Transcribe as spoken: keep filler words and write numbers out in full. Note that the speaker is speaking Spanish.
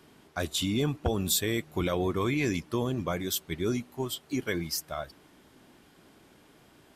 Allí en Ponce colaboró y editó en varios periódicos y revistas.